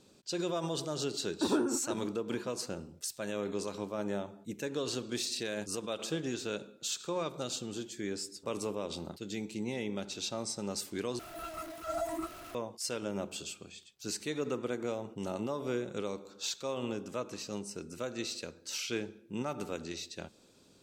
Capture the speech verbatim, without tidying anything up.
Czego wam można życzyć? Samych dobrych ocen, wspaniałego zachowania i tego, żebyście zobaczyli, że szkoła w naszym życiu jest bardzo ważna. To dzięki niej macie szansę na swój rozwój, cele na przyszłość. Wszystkiego dobrego na nowy rok szkolny dwa tysiące dwudziesty trzeci na dwadzieścia.